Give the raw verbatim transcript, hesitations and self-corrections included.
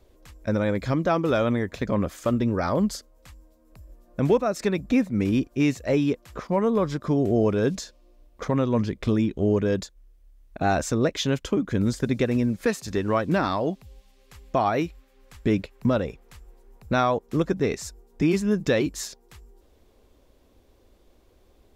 And then I'm going to come down below and I'm going to click on a funding round. And what that's going to give me is a chronological ordered, chronologically ordered uh, selection of tokens that are getting invested in right now by Big Money. Now, look at this. These are the dates